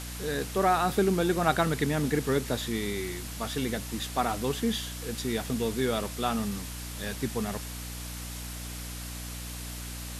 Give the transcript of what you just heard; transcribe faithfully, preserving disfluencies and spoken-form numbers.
Ε, τώρα, αν θέλουμε λίγο να κάνουμε και μια μικρή προέκταση, Βασίλη, για τις παραδόσεις έτσι, αυτών των δύο αεροπλάνων ε, τύπων αεροπλάνων.